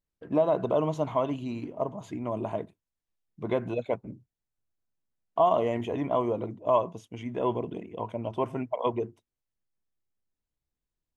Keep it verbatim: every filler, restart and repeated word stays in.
لا لا، ده بقاله مثلا حوالي يجي اربع سنين ولا حاجه. بجد ده كان. اه يعني مش قديم قوي ولا جد- اه بس مش جديد قوي برضه، يعني هو كان يعتبر فيلم حلو قوي بجد.